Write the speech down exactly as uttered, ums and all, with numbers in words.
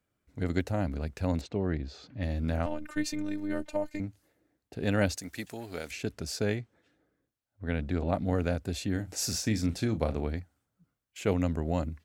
We have a good time. We like telling stories. And now, increasingly, we are talking to interesting people who have shit to say. We're going to do a lot more of that this year. This is season two, by the way, show number one.